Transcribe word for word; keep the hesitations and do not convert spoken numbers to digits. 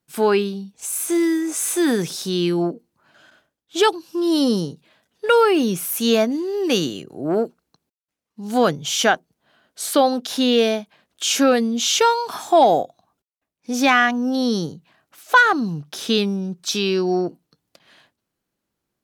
为丝丝休，玉兒淚先流。文說松茄春相和，廿兒泛輕舟。